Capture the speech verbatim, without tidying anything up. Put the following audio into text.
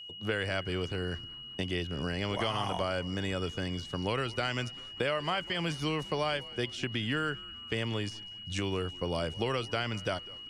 very happy with her engagement ring, and we've wow. gone on to buy many other things from Lodros Diamonds. They are my family's jeweler for life. They should be your family's jeweler for life. Lodros Diamonds dot com.